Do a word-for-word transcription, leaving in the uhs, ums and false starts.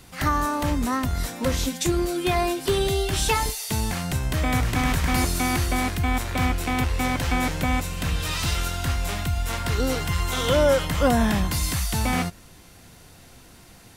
好吗？我是住院医生。呃呃呃